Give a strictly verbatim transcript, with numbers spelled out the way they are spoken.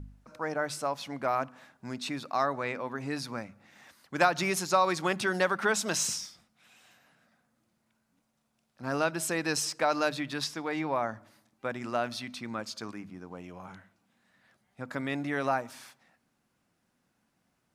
separate ourselves from God when we choose our way over his way. Without Jesus, it's always winter, never Christmas. And I love to say this, God loves you just the way you are, but he loves you too much to leave you the way you are. He'll come into your life